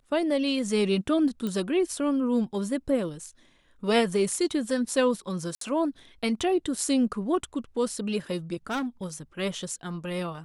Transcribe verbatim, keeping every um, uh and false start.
Finally, they returned to the great throne room of the palace, where they seated themselves on the throne and tried to think what could possibly have become of the precious umbrella.